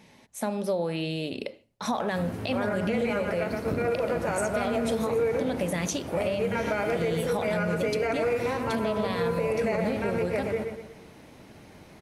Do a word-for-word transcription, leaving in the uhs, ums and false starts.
Xong rồi họ là em là người đi lừa cái value cho họ, tức là cái giá trị của em thì họ là người nhận trực tiếp, cho nên là thường ấy đối với các